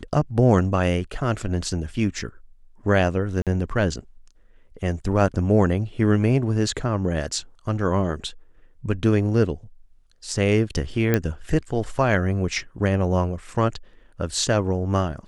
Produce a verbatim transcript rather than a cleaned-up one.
upborne by a confidence in the future, rather than in the present, and throughout the morning he remained with his comrades, under arms, but doing little, save to hear the fitful firing which ran along a front of several miles.